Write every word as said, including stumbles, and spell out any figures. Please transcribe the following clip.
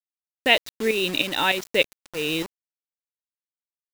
set green in I six, please.